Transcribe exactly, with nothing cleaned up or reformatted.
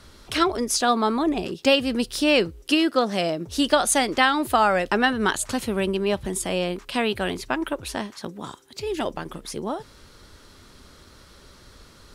Accountant stole my money. David McHugh, Google him. He got sent down for it. I remember Max Clifford ringing me up and saying, Kerry gone into bankruptcy. I said, what? I didn't even know what bankruptcy was.